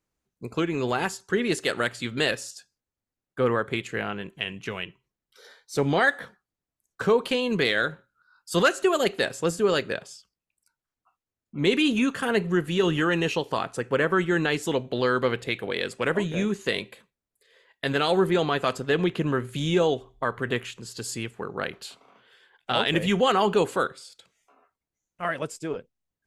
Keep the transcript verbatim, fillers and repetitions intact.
including the last previous Get Recs you've missed, go to our Patreon and, and join. So Mark, Cocaine Bear. So let's do it like this. Let's do it like this. Maybe you kind of reveal your initial thoughts, like whatever your nice little blurb of a takeaway is, whatever okay. you think. And then I'll reveal my thoughts, and then we can reveal our predictions to see if we're right. Uh, okay. And if you want, I'll go first. All right, let's do it.